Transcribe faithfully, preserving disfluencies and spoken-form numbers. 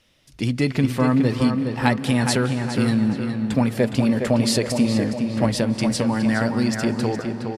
He did confirm he did confirm that he had cancer, had cancer in twenty fifteen or twenty sixteen or twenty seventeen, somewhere in there at least. He had told